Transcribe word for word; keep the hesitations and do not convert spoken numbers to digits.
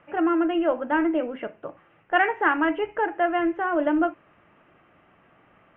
क्रमामध्ये योगदान देऊ शकतो, कारण सामाजिक कर्तव्यांचा अवलंब